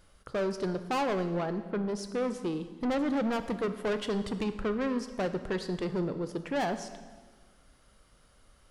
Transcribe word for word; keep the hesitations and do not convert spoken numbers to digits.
closed in the following one from Miss Grizzy, and as it had not the good fortune to be perused by the person to whom it was addressed,